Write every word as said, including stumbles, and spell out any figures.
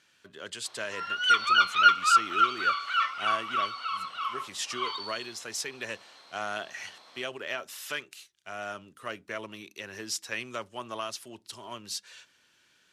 I just uh, had Nick Campton on from A B C earlier. Uh, you know, Ricky Stewart, the Raiders, they seem to uh, be able to outthink um, Craig Bellamy and his team. They've won the last four times